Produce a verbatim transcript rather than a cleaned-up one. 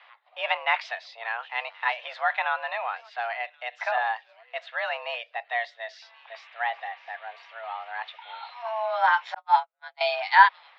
even Nexus, you know, and I, he's working on the new one, so it, it's cool. uh, it's really neat that there's this this thread that, that runs through all the Ratchet games. Oh, that's a lot of money. Uh